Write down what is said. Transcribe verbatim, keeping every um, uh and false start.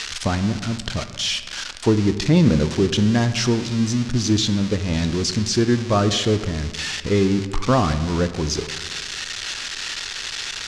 refinement of touch, for the attainment of which a natural, easy position of the hand was considered by Chopin a prime requisite.